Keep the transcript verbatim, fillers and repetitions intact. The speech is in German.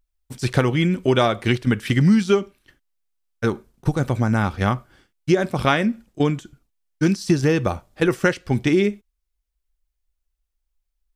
fünfzig Kalorien oder Gerichte mit viel Gemüse. Also guck einfach mal nach, ja. Geh einfach rein und gönn's dir selber. hellofresh punkt de